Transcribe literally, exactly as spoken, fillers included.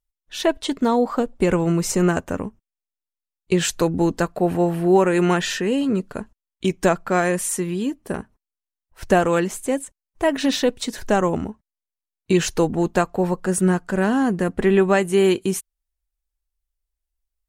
шепчет на ухо первому сенатору. И чтобы у такого вора и мошенника и такая свита. Второй льстец также шепчет второму. И чтобы у такого казнокрада, прелюбодея и